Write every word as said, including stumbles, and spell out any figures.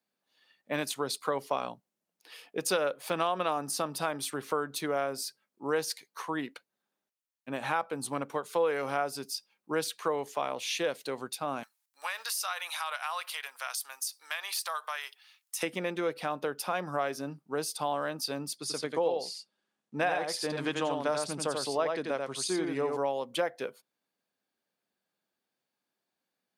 and its risk profile. It's a phenomenon sometimes referred to as risk creep, and it happens when a portfolio has its risk profile shift over time. When deciding how to allocate investments, many start by taking into account their time horizon, risk tolerance, and specific, specific goals. goals. Next, Next individual investments are selected that pursue the overall objective.